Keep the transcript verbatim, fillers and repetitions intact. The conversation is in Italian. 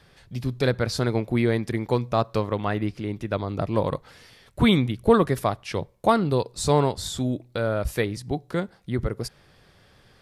di tutte le persone con cui io entro in contatto avrò mai dei clienti da mandar loro. Quindi quello che faccio quando sono su uh, Facebook, io per questo